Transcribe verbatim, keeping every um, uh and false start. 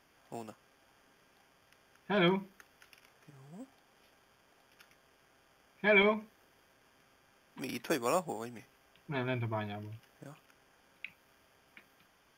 Uno. Hello. Jó. Hello. Mi itt vagy valahol, vagy mi? Nem, lent a bányában. Ja.